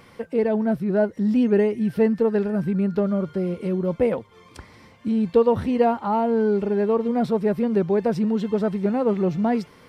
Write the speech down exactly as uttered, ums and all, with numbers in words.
era una ciudad libre y centro del Renacimiento norte-europeo. Y todo gira alrededor de una asociación de poetas y músicos aficionados, los